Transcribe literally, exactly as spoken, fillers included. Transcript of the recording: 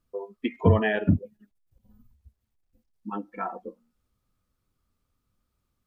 un piccolo nerd mancato.